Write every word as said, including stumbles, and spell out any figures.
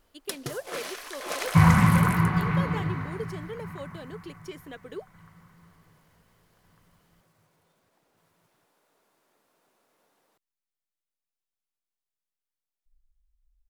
వీకెండ్లో టెలిస్కోప్తో ఇంకా దాని మూడు చంద్రుల ఫోటోను క్లిక్ చేసినప్పుడు